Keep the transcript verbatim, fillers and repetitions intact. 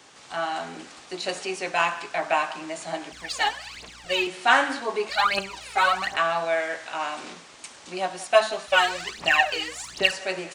Um, the trustees are back are backing this one hundred percent. The funds will be coming from our, um, we have a special fund that is just for the